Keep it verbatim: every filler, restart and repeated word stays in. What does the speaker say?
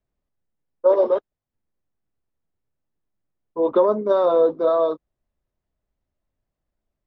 لا لا. وكمان آه، ده